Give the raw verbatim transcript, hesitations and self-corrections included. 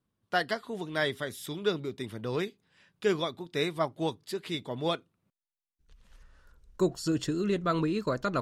tại các khu vực này phải xuống đường biểu tình phản đối, kêu gọi quốc tế vào cuộc trước khi quá muộn. Cục Dự trữ Liên bang Mỹ, gọi tắt là